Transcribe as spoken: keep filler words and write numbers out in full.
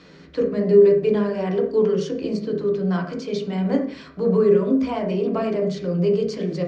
Türkmen Döwlet Binagerlik Gurulşyk Institutuna çeşmemiz bu buyrugyň täze ýyl bayramçylygynda geçiriljek.